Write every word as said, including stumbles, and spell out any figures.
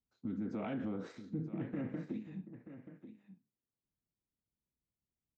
Das ist nicht so einfach. Das ist nicht so einfach.